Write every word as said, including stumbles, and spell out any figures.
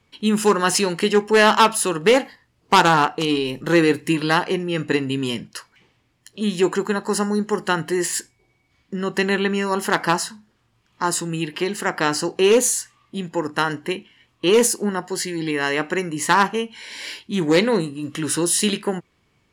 información que yo pueda absorber para eh, revertirla en mi emprendimiento. Y yo creo que una cosa muy importante es no tenerle miedo al fracaso, asumir que el fracaso es importante, es una posibilidad de aprendizaje y bueno, incluso Silicon